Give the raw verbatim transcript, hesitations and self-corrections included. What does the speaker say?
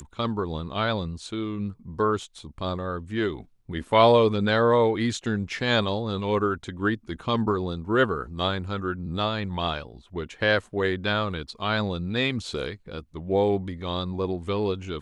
Cumberland Island soon bursts upon our view. We follow the narrow eastern channel in order to greet the Cumberland River, nine hundred nine miles, which halfway down its island namesake, at the woe-begone little village of